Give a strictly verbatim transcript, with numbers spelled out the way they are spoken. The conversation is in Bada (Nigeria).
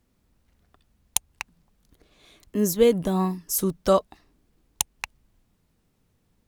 Nzue dan su to.